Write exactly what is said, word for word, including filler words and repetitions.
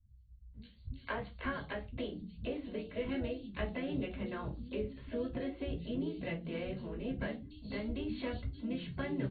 अस्था अस्ति, इस विग्रह में अतय निठनौ इस सूत्र से इनी प्रत्यय होने पर दंडी शब्द निष्पन्न